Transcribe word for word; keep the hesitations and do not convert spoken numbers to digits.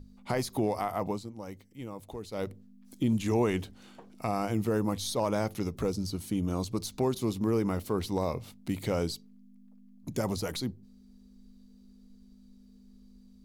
high school, I, I wasn't like, you know, of course I enjoyed uh, and very much sought after the presence of females, but sports was really my first love because that was actually